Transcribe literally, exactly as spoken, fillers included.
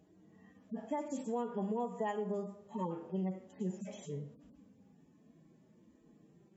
The text is one of the more valuable points in the transaction.